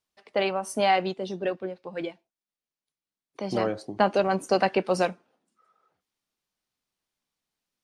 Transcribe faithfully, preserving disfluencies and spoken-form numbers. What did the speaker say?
který vlastně víte, že bude úplně v pohodě. Takže no, na tohle to taky pozor.